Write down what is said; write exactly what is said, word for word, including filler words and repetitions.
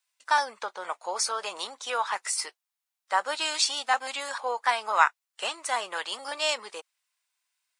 カウントとの構想で人気を博す。ダブリューシーダブリュー 崩壊後は、現在のリングネームで